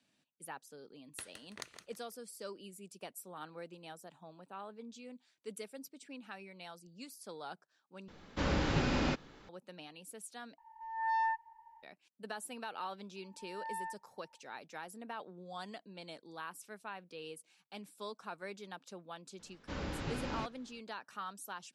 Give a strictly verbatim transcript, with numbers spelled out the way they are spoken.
is absolutely insane. It's also so easy to get salon-worthy nails at home with Olive and June. The difference between how your nails used to look when you with the Mani system. The best thing about Olive and June too is it's a quick dry. Dries in about one minute, lasts for five days, and full coverage in up to one to two coats. Visit olive and june dot com slash